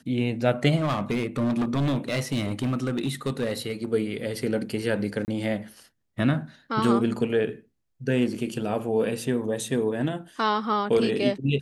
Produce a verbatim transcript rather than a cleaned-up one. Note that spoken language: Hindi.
ये जाते हैं वहां पे तो मतलब दोनों ऐसे हैं कि मतलब इसको तो ऐसे है कि भाई ऐसे लड़के से शादी करनी है है ना, हाँ जो हाँ। बिल्कुल दहेज के खिलाफ हो, ऐसे हो वैसे हो, है ना। हाँ हाँ और ठीक है। इतनी